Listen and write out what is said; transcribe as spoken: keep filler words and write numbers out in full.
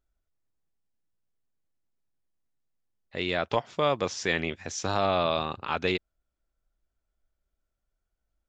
هي تحفة بس يعني بحسها عادية.